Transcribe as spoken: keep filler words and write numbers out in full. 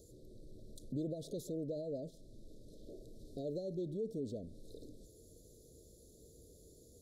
Bir başka soru daha var. Erdal Bey diyor ki hocam,